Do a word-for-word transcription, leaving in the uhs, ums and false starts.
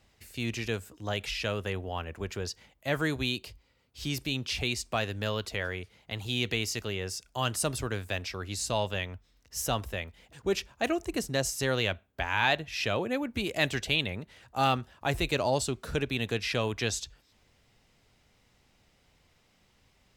fugitive-like show they wanted, which was every week he's being chased by the military, and he basically is on some sort of venture. He's solving something, which I don't think is necessarily a bad show, and it would be entertaining. Um, I think it also could have been a good show just